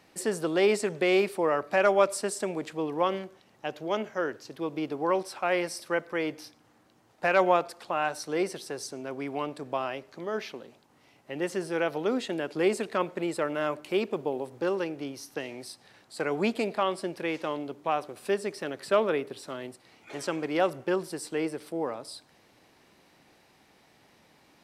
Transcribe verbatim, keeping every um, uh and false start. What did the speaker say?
This is the laser bay for our petawatt system, which will run at one hertz. It will be the world's highest rep rate petawatt class laser system that we want to buy commercially. And this is a revolution that laser companies are now capable of building these things so that we can concentrate on the plasma physics and accelerator science, and somebody else builds this laser for us.